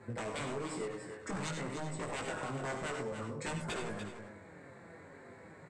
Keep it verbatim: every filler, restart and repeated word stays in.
导致威胁，著名水军计划在韩国部署能侦测人。